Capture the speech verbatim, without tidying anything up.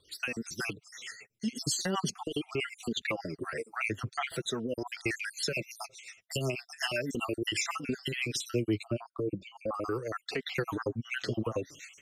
things that it sounds great when everything's going great, right? The profits are rolling in, et cetera. And, uh, you know, we shorten earnings so we can go do our, or take care of our mental well-being.